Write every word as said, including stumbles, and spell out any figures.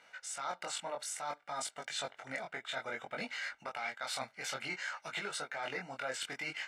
सात दशमलव सात पाँच प्रतिशत पुग्ने अपेक्षा गरेको पनि बताएका छन्। यसअघि अघिल्लो सरकारले मुद्रास्फीति